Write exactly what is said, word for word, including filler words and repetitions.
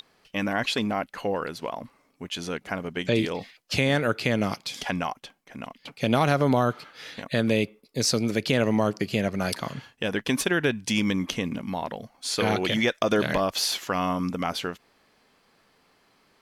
and they're actually not core as well, which is a kind of a big they deal. Can or cannot? Cannot. Cannot. Cannot have a mark, yeah. and they so if they can't have a mark, they can't have an icon. Yeah, they're considered a Demonkin model. So okay. you get other All buffs right. from the Master of